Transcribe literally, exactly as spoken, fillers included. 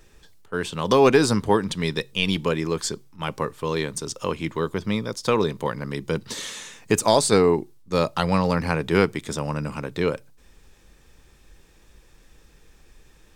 person. Although it is important to me that anybody looks at my portfolio and says, oh, he'd work with me. That's totally important to me. But it's also the, I want to learn how to do it because I want to know how to do it.